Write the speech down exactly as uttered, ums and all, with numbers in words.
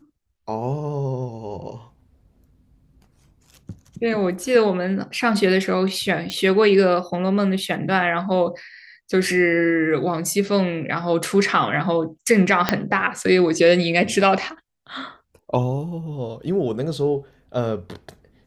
哦，对，我记得我们上学的时候选学过一个《红楼梦》的选段，然后就是王熙凤，然后出场，然后阵仗很大，所以我觉得你应该知道她。哦，因为我那个时候呃不